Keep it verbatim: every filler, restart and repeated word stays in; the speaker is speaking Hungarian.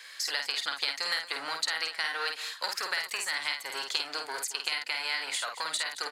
Születésnapját ünneplő Mocsáry Károly október tizenhetedikén Dubóczki Gergellyel és a Concerto